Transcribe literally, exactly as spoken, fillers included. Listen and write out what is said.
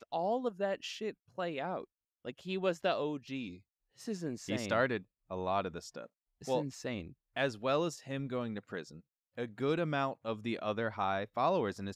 all of that shit play out. Like, he was the O G. This is insane. He started a lot of this stuff. It's well, insane. As well as him going to prison, a good amount of the other high followers in his